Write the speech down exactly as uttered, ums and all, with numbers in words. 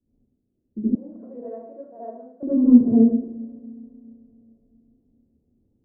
Bien, sur la soixante-treize.